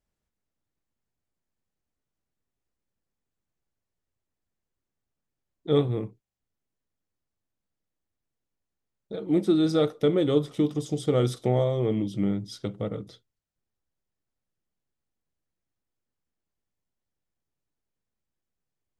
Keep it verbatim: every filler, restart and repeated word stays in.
Aham. É, muitas vezes é até melhor do que outros funcionários que estão há anos, né? Isso que é parado.